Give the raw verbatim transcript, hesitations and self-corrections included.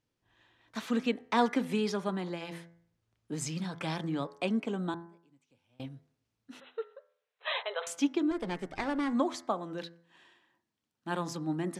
Dat voel ik in elke vezel van mijn lijf. We zien elkaar nu al enkele maanden in het geheim. En dat stiekem, dat maakt het allemaal nog spannender. Maar onze momenten